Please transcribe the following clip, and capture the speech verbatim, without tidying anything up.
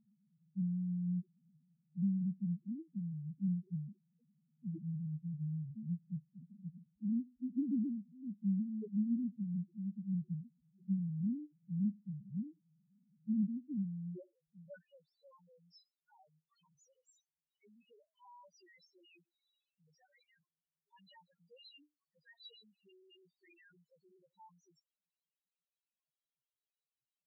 Freedom, freedom, freedom,